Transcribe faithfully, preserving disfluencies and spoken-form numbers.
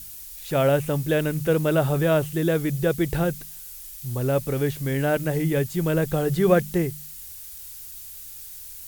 शाळा संपल्यानंतर मला हव्या असलेल्या विद्यापीठात मला प्रवेश मिळणार नाही याची मला काळजी वाटते.